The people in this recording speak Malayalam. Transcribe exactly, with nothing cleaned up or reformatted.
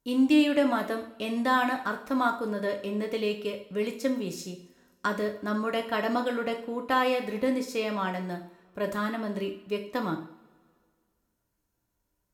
ഇന്ത്യയുടെ മതം എന്താണ് അർത്ഥമാക്കുന്നത് എന്നതിലേക്ക് വെളിച്ചം വീശി, അത് നമ്മുടെ കടമകളുടെ കൂട്ടായ ദൃഢനിശ്ചയമാണെന്ന് പ്രധാനമന്ത്രി വ്യക്തമാക്കി.